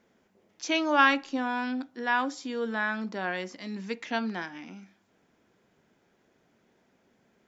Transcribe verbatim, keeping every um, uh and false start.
Cheng Wai Keung, Lau Siew Lang Doris and Vikram Nair